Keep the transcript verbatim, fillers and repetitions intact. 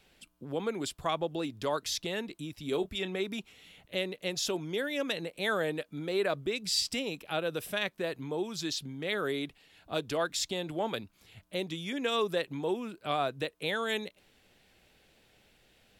woman was probably dark-skinned, Ethiopian maybe. And and so Miriam and Aaron made a big stink out of the fact that Moses married a dark-skinned woman. And do you know that Mo, uh, that Aaron